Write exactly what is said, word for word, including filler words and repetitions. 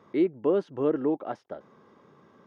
एक बस भर लोक आसतात.